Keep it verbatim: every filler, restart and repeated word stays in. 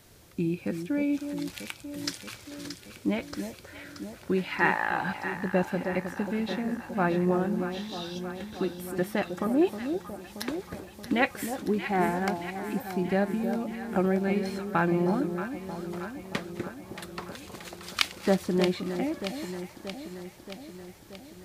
E-history. Next, we have The Bethesda Excavation, Volume one. Please the set for me. Next, we have E C W Unreleased, Volume one. Destination X.